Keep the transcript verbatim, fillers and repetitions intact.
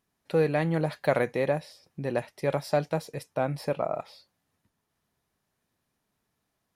El resto del año las carreteras de las tierras altas están cerradas.